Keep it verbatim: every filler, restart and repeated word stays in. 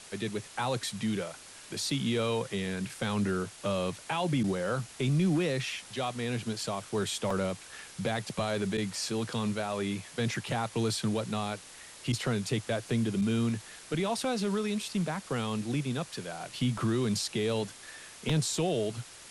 I did with Alex Duda, the C E O and founder of Albiware, a newish job management software startup backed by the big Silicon Valley venture capitalists and whatnot. He's trying to take that thing to the moon, but he also has a really interesting background leading up to that. He grew and scaled and sold